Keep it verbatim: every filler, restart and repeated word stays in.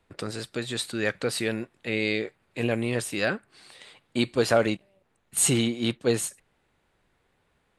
Entonces, pues yo estudié actuación eh, en la universidad y pues ahorita, sí, y pues